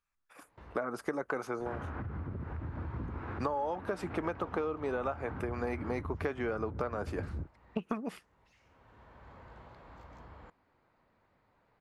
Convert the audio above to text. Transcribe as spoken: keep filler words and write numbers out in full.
Claro, es que la cárcel es... No, casi que me toque dormir a la gente, un médico que ayuda a la eutanasia.